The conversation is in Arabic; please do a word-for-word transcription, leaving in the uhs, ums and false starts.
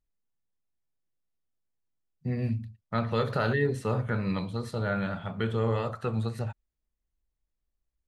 مم. انا اتفرجت عليه الصراحه، كان مسلسل يعني حبيته أوي، اكتر مسلسل